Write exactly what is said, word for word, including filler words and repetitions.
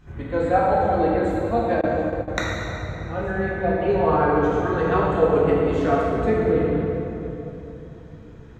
because that ultimately gets the hook head underneath that knee line, which is really helpful when hitting these shots, particularly